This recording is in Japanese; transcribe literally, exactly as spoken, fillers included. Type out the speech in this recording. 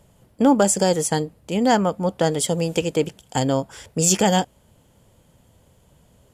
のバスガイドさんっていうのは、もっとあの庶民的であの身近な